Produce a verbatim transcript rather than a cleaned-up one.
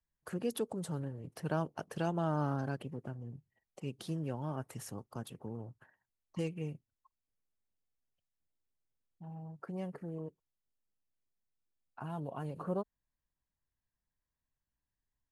그게 조금 저는 드라, 아, 드라마라기보다는 되게 긴 영화 같았어가지고 되게, 어, 그냥 그, 아, 뭐, 아니, 그런,